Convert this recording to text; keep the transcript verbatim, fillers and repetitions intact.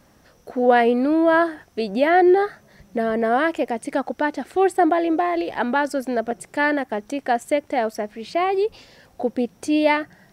kuwainua vijana na wanawake katika kupata fursa mbalimbali ambazo zinapatikana katika sekta ya usafirishaji kupitia